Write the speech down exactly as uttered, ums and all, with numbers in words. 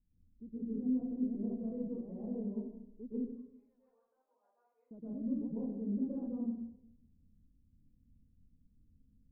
ਕਿ ਤੁਸੀਂ ਆਪਣੀ ਸਿਹਤ ਬਾਰੇ ਜੋ ਕਹਿ ਰਹੇ ਹੋ ਉਸ ਸੱਚਮੁੱਚ ਬਹੁਤ ਚੰਗੀ ਤਰ੍ਹਾਂ ਕੰਮ